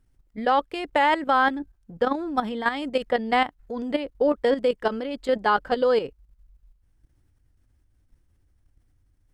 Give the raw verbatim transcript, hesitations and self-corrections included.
लौह्के पैह्‌लवान द'ऊं महिलाएं दे कन्नै उं'दे होटल दे कमरे च दाखल होए।